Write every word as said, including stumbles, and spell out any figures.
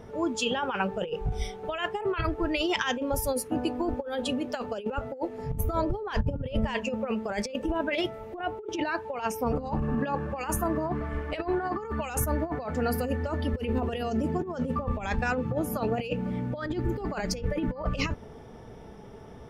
और जिला मानकरे कलाकार मानकु नहीं आदिम संस्कृति को पुनर्जीवित करने को संघ माध्यम रे कार्यक्रम करा जायतिबा बेले कोरापुट जिला कला संघ ब्लॉक कला संघ एवं नगर कला संघ गठन सहित किपरि भाबरे अधिक रु अधिक कलाकार को संघ रे पंजीकृत करा जाय परिबो।